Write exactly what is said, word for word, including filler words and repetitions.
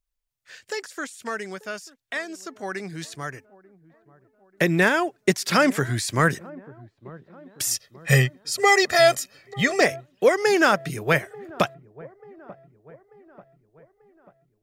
Thanks for smarting with us and supporting Who Smarted. And now it's time for Who Smarted. Psst, hey, Smarty Pants, you may or may not be aware, but